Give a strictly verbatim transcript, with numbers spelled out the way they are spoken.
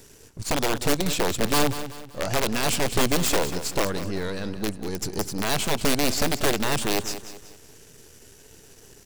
some of their T V shows. We do uh, have a national T V show that's starting here, and we've, it's, it's national T V, syndicated nationally. It's